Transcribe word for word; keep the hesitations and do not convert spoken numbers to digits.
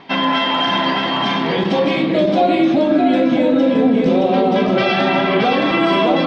El bonito cariño